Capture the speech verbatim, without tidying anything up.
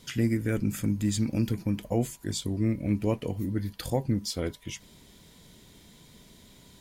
Schläge werden von diesem Untergrund aufgesogen und dort auch über die Trockenzeit gespeichert.